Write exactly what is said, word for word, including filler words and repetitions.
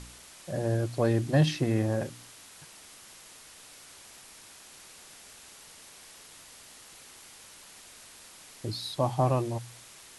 آه طيب ماشي. الصحراء